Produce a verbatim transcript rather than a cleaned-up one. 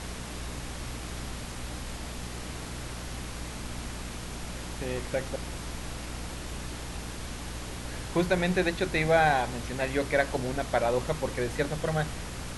Sí, exacto. Justamente, de hecho, te iba a mencionar yo que era como una paradoja, porque de cierta forma